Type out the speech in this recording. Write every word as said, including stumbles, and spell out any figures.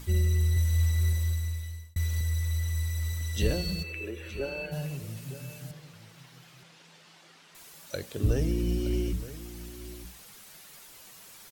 Gently fly like a lake